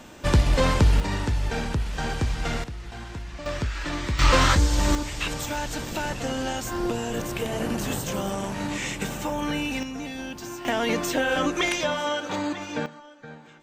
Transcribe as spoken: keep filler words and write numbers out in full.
How you turn me on.